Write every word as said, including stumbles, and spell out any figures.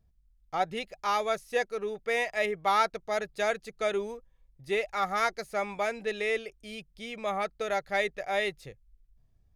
अधिक आवश्यक रूपेँ एहि बात पर चर्च करू जे अहाँक सम्बन्ध लेल ई की महत्व रखैत अछि।